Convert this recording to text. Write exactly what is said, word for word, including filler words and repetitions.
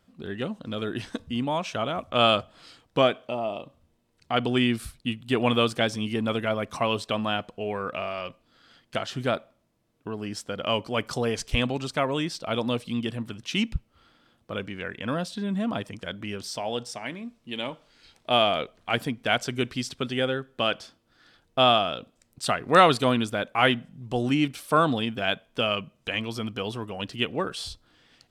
There you go. Another Email shout out. Uh, but uh, I believe you get one of those guys and you get another guy like Carlos Dunlap or, uh, gosh, who got released that? Oh, like Calais Campbell just got released. I don't know if you can get him for the cheap, but I'd be very interested in him. I think that'd be a solid signing, you know. Uh, I think that's a good piece to put together. But, uh, sorry, where I was going is that I believed firmly that the Bengals and the Bills were going to get worse.